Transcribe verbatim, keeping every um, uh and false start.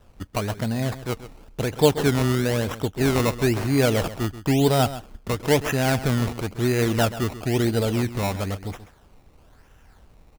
il pallacanestro, precoce nel scoprire la poesia, la scrittura, precoce anche nel scoprire i lati oscuri della vita o della